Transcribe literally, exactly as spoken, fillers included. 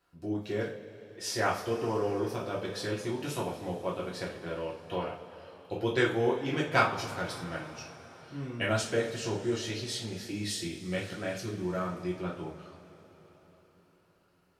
Booker σε αυτό το ρόλο θα ανταπεξέλθει ούτε στο βαθμό που ανταπεξέλθεται τώρα. Οπότε εγώ είμαι κάπως ευχαριστημένος. Mm. Ένας παίκτης ο οποίος είχε συνηθίσει μέχρι να έρθει ο Durant δίπλα του